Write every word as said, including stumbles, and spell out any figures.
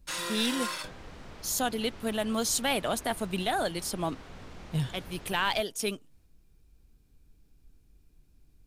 hele, så er det lidt på en eller anden måde svagt. Også derfor, vi lader lidt som om, ja. At vi klarer alting